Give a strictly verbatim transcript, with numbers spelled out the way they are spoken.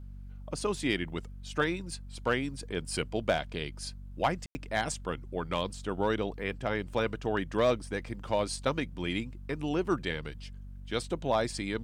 associated with strains, sprains, and simple backaches. Why take aspirin or non-steroidal anti-inflammatory drugs that can cause stomach bleeding and liver damage? Just apply C M